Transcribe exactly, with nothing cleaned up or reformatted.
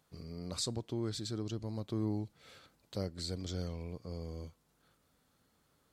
na sobotu, jestli se dobře pamatuju, tak zemřel uh,